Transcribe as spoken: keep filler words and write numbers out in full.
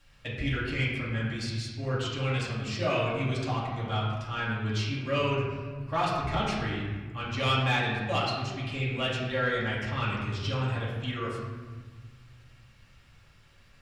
And Peter King from N B C Sports joined us on the show, and he was talking about the time in which he rode across the country on John Madden's bus, which became legendary and iconic, as John had a fear of